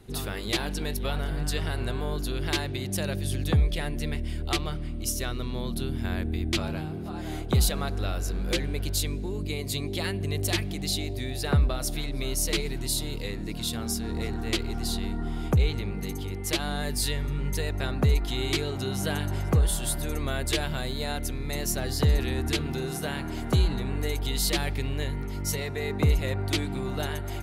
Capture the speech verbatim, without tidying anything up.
Lütfen yardım et bana, cehennem oldu her bir taraf. Üzüldüm kendime ama isyanım oldu her bir para. Yaşamak lazım ölmek için, bu gencin kendini terk edişi. Düzenbaz filmi seyredişi, eldeki şansı elde edişi. Elimdeki tacım, tepemdeki yıldızlar. Koşuşturmaca hayatım, mesajları dımdızlar. Dilimdeki şarkının sebebi hep duygular.